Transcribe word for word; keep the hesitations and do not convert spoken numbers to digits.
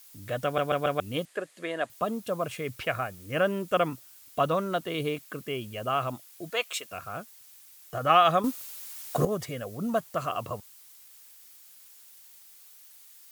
गतवर्षे नेतृत्वेन पञ्चवर्षेभ्यः निरन्तरं पदोन्नतेः कृते यदाहम् उपेक्षितः तदा अहं क्रोधेन उन्मत्तः अभवम्।